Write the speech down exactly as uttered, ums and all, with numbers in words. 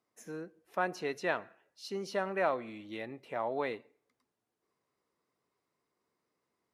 之番茄酱、辛香料与盐调味。